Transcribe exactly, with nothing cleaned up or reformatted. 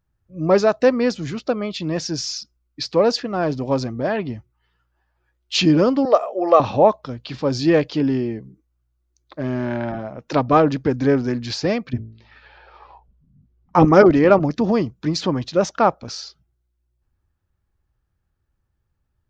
Mas até mesmo, justamente nessas histórias finais do Rosenberg, tirando o La Rocca, que fazia aquele é, trabalho de pedreiro dele de sempre, a maioria era muito ruim, principalmente das capas.